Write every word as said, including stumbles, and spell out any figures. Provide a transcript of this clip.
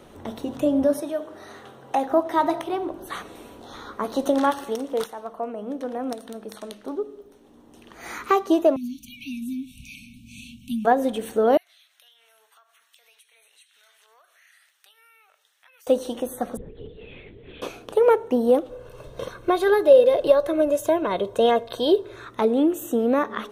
Aqui tem doce de é cocada cremosa. Aqui tem muffin que eu estava comendo, né? Mas não quis comer tudo. Aqui tem outra mesa. Tem vaso de flor. Tem o copo que eu dei de presente pro meu avô. Tem... eu não sei o que que você está fazendo aqui. Tem uma pia, uma geladeira e olha o tamanho desse armário. Tem aqui, ali em cima, aqui.